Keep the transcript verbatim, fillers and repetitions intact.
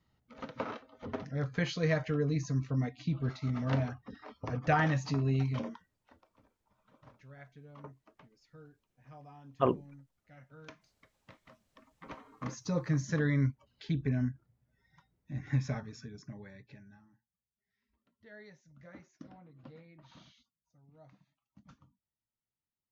I officially have to release him from my keeper team. We're in a, a dynasty league. And I drafted him. He was hurt. I held on to oh. him. Got hurt. I'm still considering keeping him. And there's obviously there's no way I can now. Darius Geis going to Gage. It's a rough